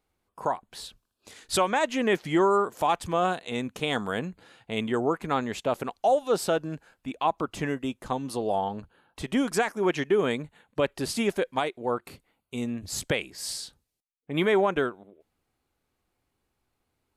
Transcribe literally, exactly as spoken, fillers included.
crops. So imagine if you're Fatma and Cameron and you're working on your stuff and all of a sudden the opportunity comes along to do exactly what you're doing, but to see if it might work in space. And you may wonder,